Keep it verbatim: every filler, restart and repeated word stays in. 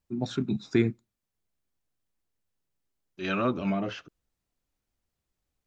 المصري بنقطتين. يا راجل ما اعرفش.